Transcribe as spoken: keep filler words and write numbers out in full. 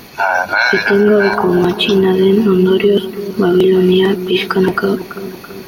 Etengabeko matxinaden ondorioz, Babilonia pixkanaka